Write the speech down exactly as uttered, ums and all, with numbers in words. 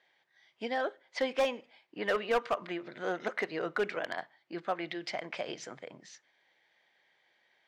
You know, so again, you know, you're probably, look at you, a good runner. You probably do ten Ks and things.